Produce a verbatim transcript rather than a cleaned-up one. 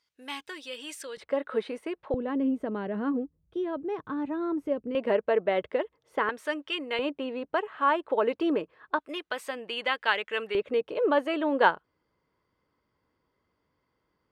मैं तो यही सोचकर खुशी से फूला नहीं समा रहा हूँ कि अब मैं आराम से अपने घर पर बैठकर सैमसंग के नए टीवी पर हाई क्वालिटी में अपने पसंदीदा कार्यक्रम देखने के मज़े लूँगा।